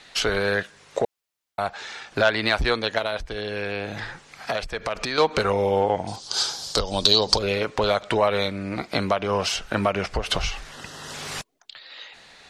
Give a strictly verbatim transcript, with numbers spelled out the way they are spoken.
eh, cuál la alineación de cara a este a este partido, pero pero como te digo, puede puede actuar en, en varios en varios puestos.